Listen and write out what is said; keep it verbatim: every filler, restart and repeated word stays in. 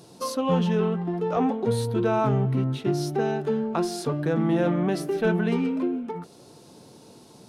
Složil tam u studánky čisté a sokem je mistře vlík.